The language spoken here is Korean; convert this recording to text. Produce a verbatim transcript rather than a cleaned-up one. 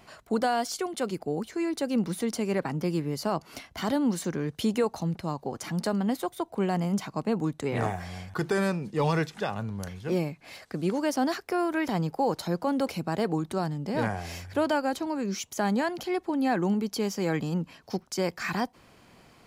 보다 실용적이고 효율적인 무술 체계를 만들기 위해서 다른 무술을 비교 검토하고 장점만을 쏙쏙 골라내는 작업에 몰두해요. 네. 그때는 영화를 찍지 않았는 모양이죠? 예. 그 미국에서는 학교를 다니고 절권도 개발에 몰두하는데요. 네. 그러다가 천구백육십사 년 캘리포니아 롱비치에서 열린 국제 가라